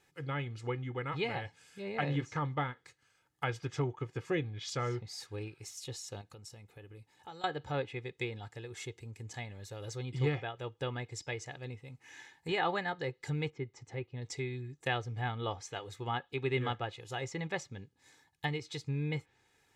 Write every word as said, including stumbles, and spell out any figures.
names when you went up yeah. there, yeah, yeah, and you've come back as the talk of the Fringe. So, so sweet. It's just uh, gone so incredibly. I like the poetry of it being like a little shipping container as well. That's when you talk yeah. about they'll they'll make a space out of anything. Yeah, I went up there committed to taking a two thousand pound loss. That was my, within yeah. my budget. It was like, it's an investment, and it's just myth.